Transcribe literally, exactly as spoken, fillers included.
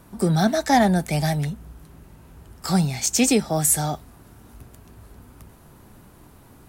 僕ママからの手紙、今夜しちじ放送。